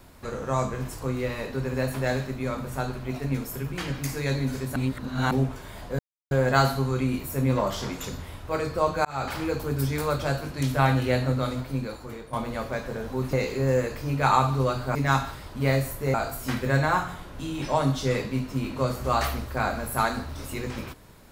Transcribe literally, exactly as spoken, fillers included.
Roberts, koji je do devedeset devete bio ambasador Britanije u Srbiji, napisao jednu interesantnu razgovori sa Miloševićem. Pored toga, knjiga koja je doživjela četvrto izdanje, jedna od onih knjiga koju je pomenjao Petar Arbut, knjiga Abdullaha jeste Sidrana i on će biti gost glasnika na sadnji Sivetnik